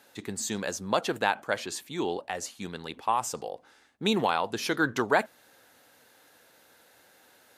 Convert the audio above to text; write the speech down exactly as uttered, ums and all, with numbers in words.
to consume as much of that precious fuel as humanly possible. Meanwhile, the sugar direct